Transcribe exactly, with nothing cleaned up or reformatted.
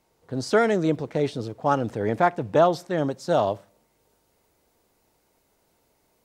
concerning the implications of quantum theory, in fact, of Bell's theorem itself,